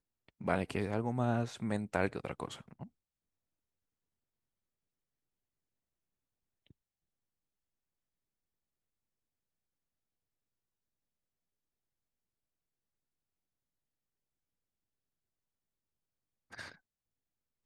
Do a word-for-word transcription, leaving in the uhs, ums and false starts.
Vale, que es algo más mental que otra cosa, ¿no?